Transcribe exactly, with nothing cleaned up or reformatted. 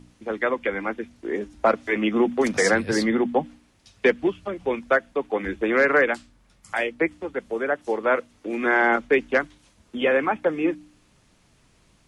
Salgado, que además es, es parte de mi grupo, integrante de mi grupo, se puso en contacto con el señor Herrera a efectos de poder acordar una fecha y además también